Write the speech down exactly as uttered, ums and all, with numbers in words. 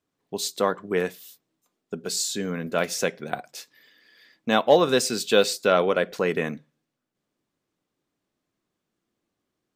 we'll start with the bassoon and dissect that. Now all of this is just uh, what I played in.